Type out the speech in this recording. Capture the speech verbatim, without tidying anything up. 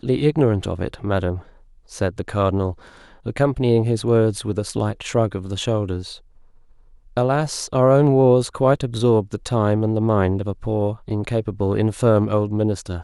ignorant of it, madam," said the cardinal, accompanying his words with a slight shrug of the shoulders. "Alas, our own wars quite absorb the time and the mind of a poor, incapable, infirm old minister.